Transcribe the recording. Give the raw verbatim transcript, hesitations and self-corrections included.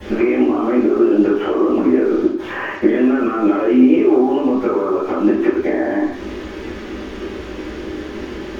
இதயம் அமைந்தது என்று சொல்ல முடியாது. ஏன்னா நான் நிறைய ஊனமுற்றவர்களை சந்திச்சிருக்கேன்.